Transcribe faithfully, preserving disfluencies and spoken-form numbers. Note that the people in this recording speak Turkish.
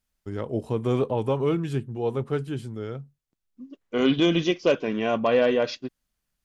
Ya o kadar adam ölmeyecek mi? Bu adam kaç yaşında ya? Öldü ölecek zaten ya. Bayağı yaşlı.